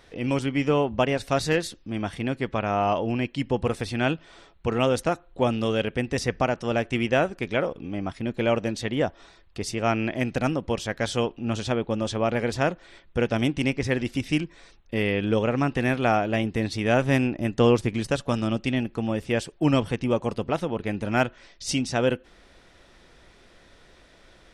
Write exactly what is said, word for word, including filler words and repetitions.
Hemos vivido varias fases, me imagino que para un equipo profesional, por un lado está cuando de repente se para toda la actividad, que claro, me imagino que la orden sería que sigan entrenando por si acaso no se sabe cuándo se va a regresar, pero también tiene que ser difícil eh, lograr mantener la, la intensidad en, en todos los ciclistas cuando no tienen, como decías, un objetivo a corto plazo, porque entrenar sin saber